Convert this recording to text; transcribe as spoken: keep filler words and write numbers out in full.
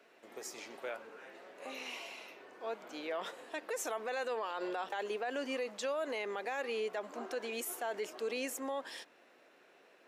in questi cinque anni? Oddio, questa è una bella domanda. A livello di regione, magari da un punto di vista del turismo,